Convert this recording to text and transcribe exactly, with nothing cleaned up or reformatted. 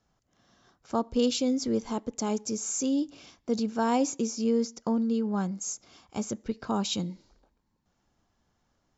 For patients with hepatitis C, the device is used only once, as a precaution.